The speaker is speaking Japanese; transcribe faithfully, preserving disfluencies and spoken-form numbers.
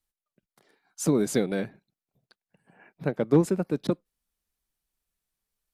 そうですよね。なんかどうせだってちょっ